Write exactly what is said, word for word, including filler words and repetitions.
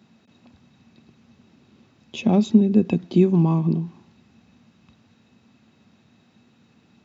частный детектив магнум